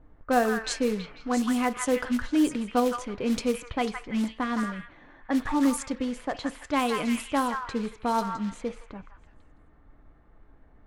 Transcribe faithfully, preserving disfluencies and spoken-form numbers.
Go, too, when he had so completely vaulted into his place in the family, and promised to be such a stay and staff to his father and sister.